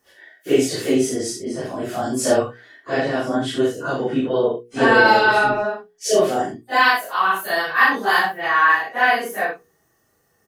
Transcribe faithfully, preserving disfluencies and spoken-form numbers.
face-to-face is, is definitely fun. So got to have lunch with a couple people the other day. Oh, so fun. That's awesome. I love that. That is so